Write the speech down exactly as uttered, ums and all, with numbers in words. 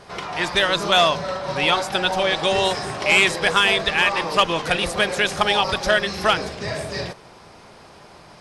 is there as well. The youngster Natoya Goal is behind and in trouble. Khalif Spencer is coming off the turn in front.